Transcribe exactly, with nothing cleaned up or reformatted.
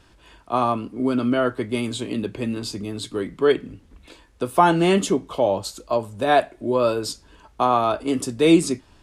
um, when America gains her independence against Great Britain. The financial cost of that was, uh, in today's